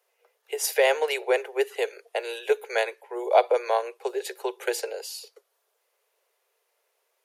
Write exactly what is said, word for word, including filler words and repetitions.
His family went with him, and Luqman grew up among political prisoners.